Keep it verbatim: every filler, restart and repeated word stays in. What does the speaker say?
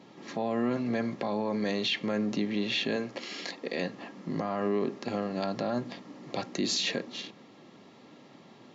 Foreign Manpower Management Division and Maranatha Baptist Church.